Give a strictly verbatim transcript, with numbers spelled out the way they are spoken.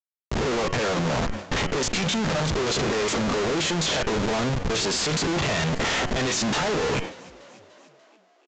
parable. Its teaching comes to us today from Galatians chapter one, verses six through ten, and it's entitled